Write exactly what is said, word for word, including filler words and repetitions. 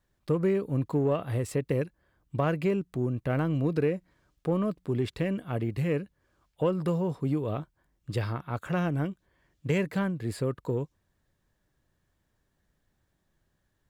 ᱛᱚᱵᱮ, ᱩᱱᱠᱩᱣᱟᱜ ᱦᱮᱡᱥᱮᱴᱮᱨ ᱵᱟᱨᱜᱮᱞ ᱯᱩᱱ ᱴᱟᱲᱟᱝ ᱢᱩᱫᱽᱨᱮ ᱯᱚᱱᱚᱛ ᱯᱩᱞᱤᱥ ᱴᱷᱮᱱ ᱟᱹᱰᱤ ᱰᱷᱮᱨ ᱚᱞᱫᱚᱦᱚ ᱦᱩᱭᱩᱜᱼᱟ, ᱡᱟᱦᱟᱸ ᱟᱠᱷᱲᱟ ᱟᱱᱟᱜ ᱰᱷᱮᱨᱜᱟᱱ ᱨᱤᱥᱳᱨᱴ ᱠᱚ